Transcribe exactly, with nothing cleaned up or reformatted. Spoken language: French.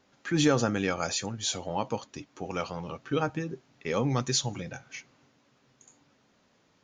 Plusieurs améliorations lui seront apportées pour le rendre plus rapide et augmenter son blindage.